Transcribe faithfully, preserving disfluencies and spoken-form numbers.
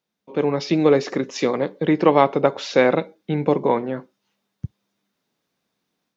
Per una singola iscrizione ritrovata ad Auxerre in Borgogna.